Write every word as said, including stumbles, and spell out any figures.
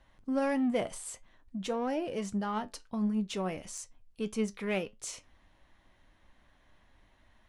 Learn this. Joy is not only joyous, it is great.